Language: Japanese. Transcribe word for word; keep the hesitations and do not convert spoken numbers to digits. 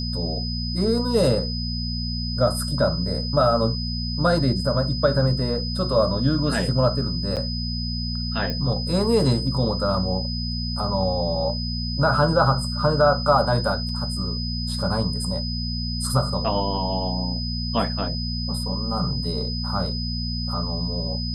と、エーエヌエー が好きなんで、まあ、あの、マイレージたまいっぱい貯めて、ちょっとあの、優遇してもらってるんで、はい。もう エーエヌエー で行こう思ったらもう、あのーな、羽田発、羽田か成田発しかないんですね。少なくとあも。あ、はいはい。まあ、そんなんで、はい。あの、もう、